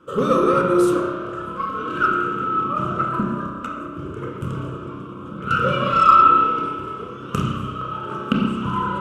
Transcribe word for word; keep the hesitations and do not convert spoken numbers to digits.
Ouais, ouais, bien sûr.